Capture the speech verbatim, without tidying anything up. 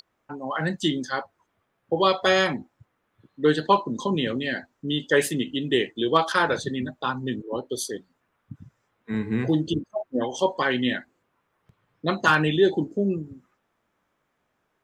เนาะอันนั้นจริงครับเพราะว่าแป้งโดยเฉพาะกลุ่มข้าวเหนียวเนี่ยมีไกลซิมิกอินเด็กซ์หรือว่าค่าดัชนีน้ำตาล หนึ่งร้อยเปอร์เซ็นต์ คุณกินข้าวเหนียวเข้าไปเนี่ยน้ำตาลในเลือดคุณพุ่ง